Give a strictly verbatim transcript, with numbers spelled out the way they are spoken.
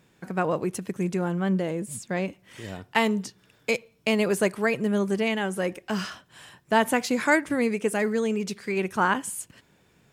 talk about what we typically do on Mondays, right? Yeah. And it, and it was like right in the middle of the day, and I was like, oh, that's actually hard for me because I really need to create a class.